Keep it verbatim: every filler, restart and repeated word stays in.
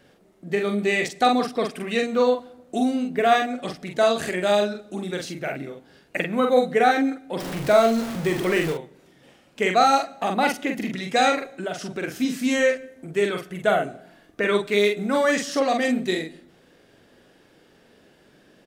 de donde estamos construyendo un gran hospital general universitario, el nuevo Gran Hospital de Toledo, que va a más que triplicar la superficie del hospital, pero que no es solamente